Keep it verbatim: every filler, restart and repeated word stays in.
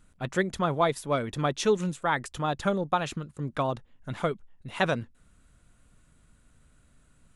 I drink to my wife's woe, to my children's rags, to my eternal banishment from God, and hope, and heaven.